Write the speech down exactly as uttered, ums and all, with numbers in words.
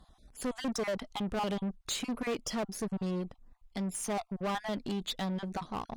So they did, and brought in two great tubs of mead, and set one at each end of the hall.